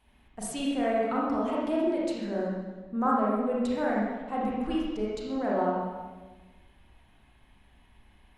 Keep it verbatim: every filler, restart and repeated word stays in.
A seafaring uncle had given it to her mother, who in turn had bequeathed it to Marilla.